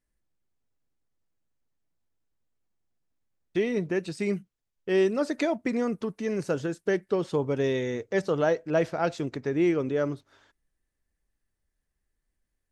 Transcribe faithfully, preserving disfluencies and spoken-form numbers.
Sí, de hecho sí. Eh, no sé qué opinión tú tienes al respecto sobre estos li- live action que te digo, digamos.